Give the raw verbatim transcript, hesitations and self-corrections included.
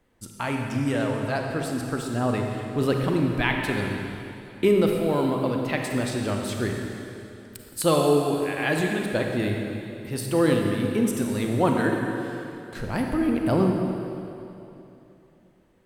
idea or that person's personality was like coming back to them in the form of a text message on a screen. So, as you can expect, the historian in me instantly wondered, could I bring Ellen